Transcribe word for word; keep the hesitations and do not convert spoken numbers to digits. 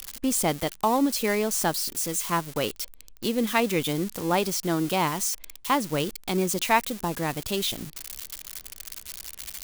be said that all material substances have weight. Even hydrogen, the lightest known gas, has weight and is attracted by gravitation.